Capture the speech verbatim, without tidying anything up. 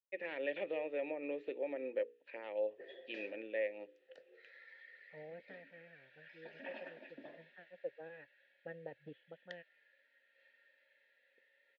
ไม่ทานเลยครับท้องแซลมอนรู้สึกว่ามันแบบคาวกลิ่นมันแรงอ๋อใช่ค่ะบางทีมันก็จะมีกลิ่นนิดหนึ่งถ้าเกิดว่ามันแบบดิบมากๆ